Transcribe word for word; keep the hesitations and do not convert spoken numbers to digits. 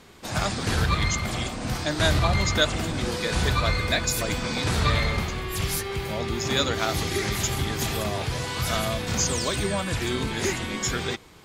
half of your H P, and then almost definitely you will get hit by the next lightning and, well, lose the other half of your H P as well. Um, so what you want to do is to make sure that